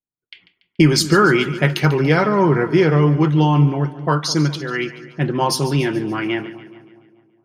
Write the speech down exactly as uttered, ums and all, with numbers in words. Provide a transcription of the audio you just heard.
He was buried at Caballero Rivero Woodlawn North Park Cemetery and Mausoleum in Miami.